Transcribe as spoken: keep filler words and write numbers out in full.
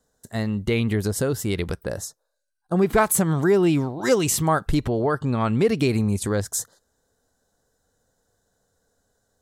and dangers associated with this. And we've got some really, really smart people working on mitigating these risks.